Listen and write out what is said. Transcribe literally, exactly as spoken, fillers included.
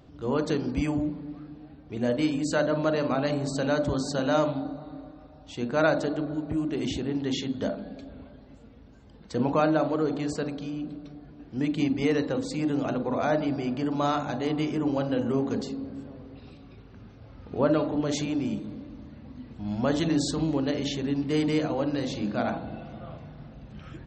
ga watan biyu miladi Isa dan Maryam alaihi salatu wassalam shekara ta dubu biyu da ashirin da shida. Taimakon Allah madaukakin sarki muke biye da tafsirin alkur'ani mai girma a daidai irin wannan lokaci. Wannan kuma shine majalisunmu na ashirin daidai a wannan shekara.